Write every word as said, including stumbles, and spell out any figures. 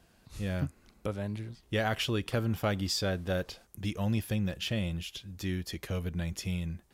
Yeah. Avengers. Yeah, actually, Kevin Feige said that the only thing that changed due to COVID nineteen